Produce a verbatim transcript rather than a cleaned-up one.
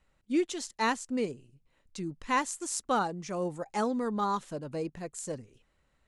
You just asked me to pass the sponge over Elmer Moffat of Apex City.